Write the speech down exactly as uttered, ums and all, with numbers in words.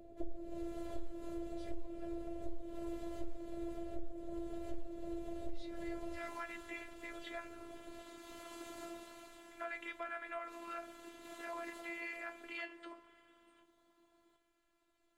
No le quepa la menor duda, Yaguareté hambriento